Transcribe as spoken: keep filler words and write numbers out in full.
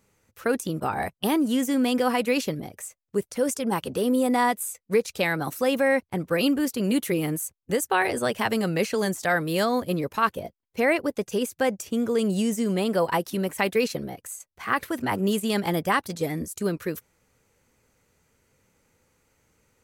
protein bar, and Yuzu Mango Hydration Mix. With toasted macadamia nuts, rich caramel flavor, and brain-boosting nutrients, this bar is like having a Michelin star meal in your pocket. Pair it with the taste bud-tingling Yuzu Mango I Q Mix Hydration Mix, packed with magnesium and adaptogens to improve